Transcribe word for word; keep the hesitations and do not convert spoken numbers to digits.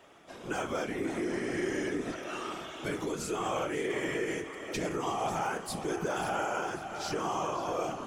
نبرید بگذارید که راحت بدهد جان.